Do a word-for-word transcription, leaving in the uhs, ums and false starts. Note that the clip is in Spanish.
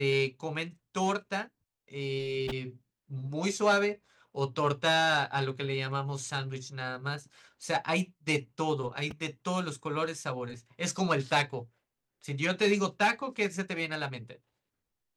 te comen torta eh, muy suave o torta a lo que le llamamos sándwich nada más. O sea, hay de todo, hay de todos los colores, sabores. Es como el taco. Si yo te digo taco, ¿qué se te viene a la mente?